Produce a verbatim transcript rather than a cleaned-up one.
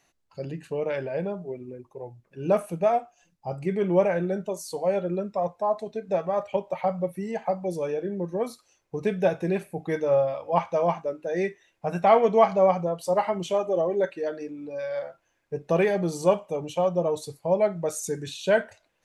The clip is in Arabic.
خليك في ورق العنب والكرنب. اللف بقى، هتجيب الورق اللي انت الصغير اللي انت قطعته، وتبدأ بقى تحط حبة فيه، حبة صغيرين من الرز، وتبدأ تلفه كده واحدة واحدة. انت ايه، هتتعود واحدة واحدة. بصراحة مش هقدر اقول لك يعني ال- الطريقة بالظبط، مش هقدر اوصفها لك، بس بالشكل